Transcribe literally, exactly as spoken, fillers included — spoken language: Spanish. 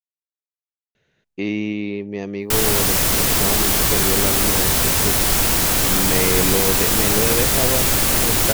Y mi amigo desafortunadamente perdió la vida, entonces me lo, he de- me lo he dejado así como está